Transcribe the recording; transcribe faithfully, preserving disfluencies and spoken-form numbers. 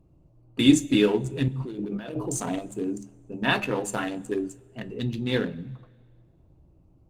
These fields include the medical sciences, the natural sciences, and engineering.